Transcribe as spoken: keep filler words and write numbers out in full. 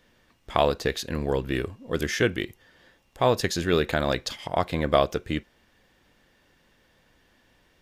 politics and worldview, or there should be. Politics is really kind of like talking about the people.